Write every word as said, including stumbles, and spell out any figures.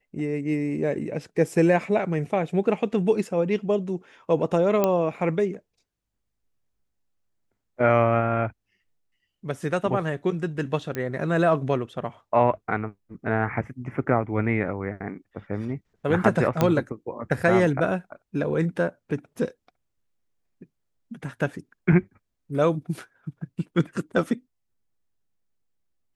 ي... ي... ي... كسلاح لا، ما ينفعش. ممكن احط في بقي صواريخ برضو وابقى طياره حربيه. آه بس ده طبعا بص. هيكون ضد البشر، يعني انا لا اقبله بصراحه. اه انا انا حسيت دي فكره عدوانيه قوي، يعني انت فاهمني. طب ان انت حد تخ... اصلا هقول يحط لك، في بقك بتاع تخيل مش عارف. بقى لو انت بت... بتختفي. لو بتختفي